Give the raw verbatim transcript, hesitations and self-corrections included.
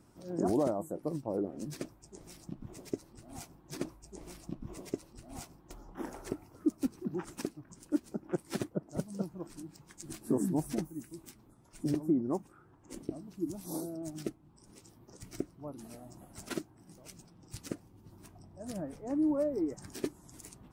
好啦，有石墩腿啦。Så smått. Vi tiner opp. Ja, vi tiner varme. Anyway, anyway.